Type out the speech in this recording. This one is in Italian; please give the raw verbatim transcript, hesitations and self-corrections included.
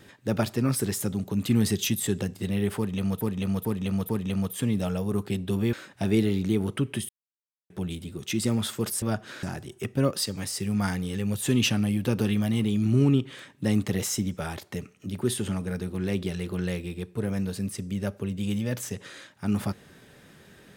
Da parte nostra è stato un continuo esercizio da tenere fuori le motori, le motori, le motori, le emozioni da un lavoro che doveva avere rilievo tutto politico. Ci siamo sforzati e però siamo esseri umani e le emozioni ci hanno aiutato a rimanere immuni da interessi di parte. Di questo sono grato ai colleghi e alle colleghe che, pur avendo sensibilità politiche diverse, hanno fatto